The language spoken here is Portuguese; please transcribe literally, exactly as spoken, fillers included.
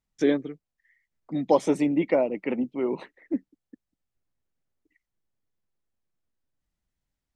centro que me possas indicar, acredito eu.